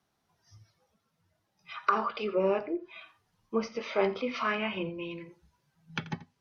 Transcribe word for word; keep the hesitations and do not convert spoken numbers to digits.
Auch die Worden musste Friendly Fire hinnehmen.